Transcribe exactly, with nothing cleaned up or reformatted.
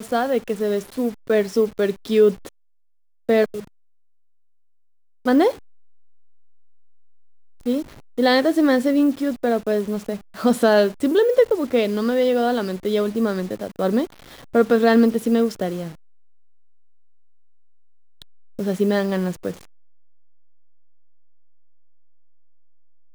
de que se ve súper, súper cute. Pero... ¿Mande? Sí. Y la neta se me hace bien cute, pero pues no sé. O sea, simplemente como que no me había llegado a la mente ya últimamente tatuarme. Pero pues realmente sí me gustaría. O sea, sí me dan ganas pues.